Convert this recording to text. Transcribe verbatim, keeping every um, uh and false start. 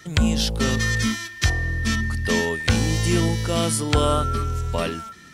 В книжках кто видел козла в пальто?